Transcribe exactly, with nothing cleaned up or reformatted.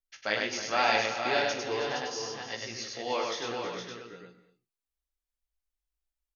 By his wife Beelzebul Hathor and his four children.